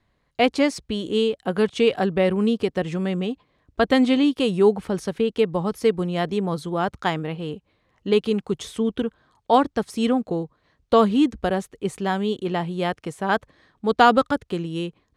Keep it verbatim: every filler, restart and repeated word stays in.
H S P اے اگرچہ البیرونی کے ترجمے میں پتنجلی کے یوگ فلسفے کے بہت سے بنیادی موضوعات قائم رہے، لیکن کچھ سوتر اور تفسیروں کو توحید پرست اسلامی الہیات کے ساتھ مطابقت کے لیے